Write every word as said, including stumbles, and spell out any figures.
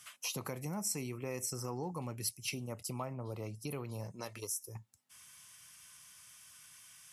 что координация является залогом обеспечения оптимального реагирования на бедствия.